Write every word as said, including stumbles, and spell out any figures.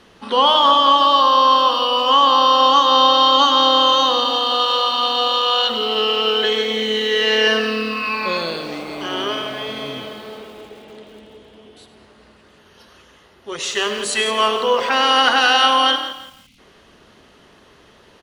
والشمس وضحاها